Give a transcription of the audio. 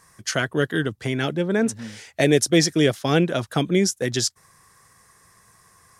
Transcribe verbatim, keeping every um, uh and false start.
track record of paying out dividends. Mm-hmm. And it's basically a fund of companies that just